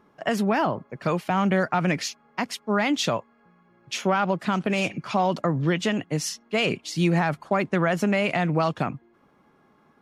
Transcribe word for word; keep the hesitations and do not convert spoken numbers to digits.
as well, the co-founder of an ex- experiential travel company called Origin Escapes. You have quite the resume, and welcome.